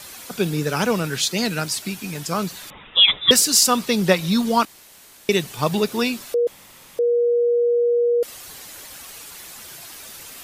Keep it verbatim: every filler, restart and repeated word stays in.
up in me that I don't understand, and I'm speaking in tongues. This is something that you want publicly.